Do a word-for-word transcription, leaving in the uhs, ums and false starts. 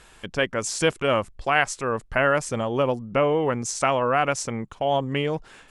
You take a sift of plaster of Paris and a little dough and saleratus and cornmeal.